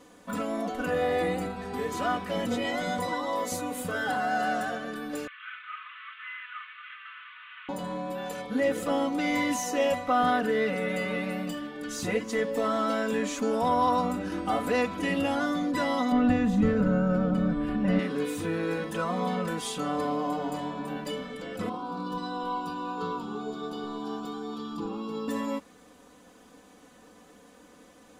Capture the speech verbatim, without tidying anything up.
Comprei beijoca de sofá. Les familles séparées, c'était pas le choix. Avec des larmes dans les yeux et le feu dans le sang.